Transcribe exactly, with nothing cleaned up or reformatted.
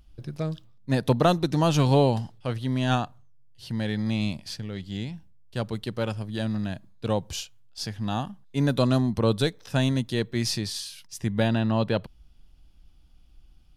Ναι, το brand που ετοιμάζω εγώ θα βγει μια χειμερινή συλλογή και από εκεί πέρα θα βγαίνουν drops συχνά. Είναι το νέο μου project. Θα είναι και επίσης στην Μπένα, ενώ ότι